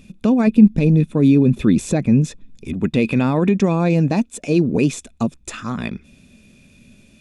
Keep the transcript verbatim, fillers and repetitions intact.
Though I can paint it for you in three seconds, it would take an hour to dry, and that's a waste of time.